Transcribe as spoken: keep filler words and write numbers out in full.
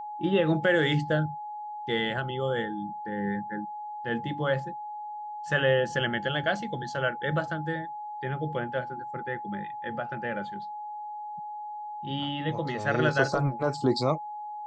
Y llega un periodista que es amigo del, de- del, del tipo este, se le, se le mete en la casa y comienza a hablar. Es bastante, tiene un componente bastante fuerte de comedia, es bastante gracioso. Y le Ok, comienza a eso relatar está en como, Netflix, ¿no?